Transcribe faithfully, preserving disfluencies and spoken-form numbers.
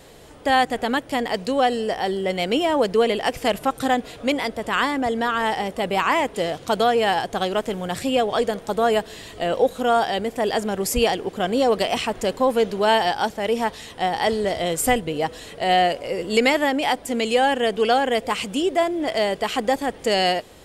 تتمكن الدول النامية والدول الأكثر فقرا من أن تتعامل مع تبعات قضايا التغيرات المناخية وأيضا قضايا أخرى مثل الأزمة الروسية الأوكرانية وجائحة كوفيد وآثارها السلبية. لماذا مئة مليار دولار تحديدا؟ تحدثت